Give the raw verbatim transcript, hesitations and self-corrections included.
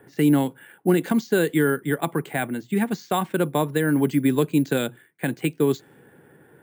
say, you know, when it comes to your your upper cabinets, do you have a soffit above there, and would you be looking to kind of take those